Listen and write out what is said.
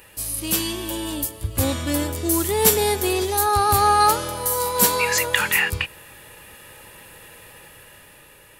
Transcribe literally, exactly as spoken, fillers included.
music dot help